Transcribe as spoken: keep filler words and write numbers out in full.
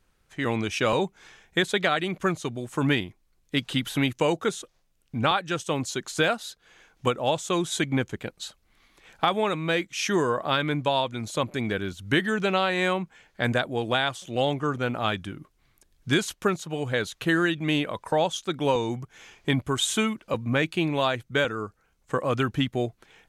here on the show. It's a guiding principle for me. It keeps me focused not just on success, but also significance. I want to make sure I'm involved in something that is bigger than I am and that will last longer than I do. This principle has carried me across the globe in pursuit of making life better for other people